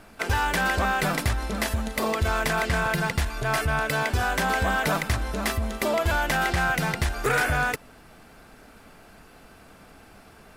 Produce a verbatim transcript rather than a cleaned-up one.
Na na na na. Oh na na na na. Na na na na na na. Oh na na na na.